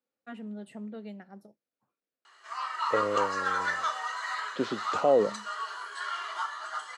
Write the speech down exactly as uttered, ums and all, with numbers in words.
啊什么的全部都给拿走。呃，这是一套了。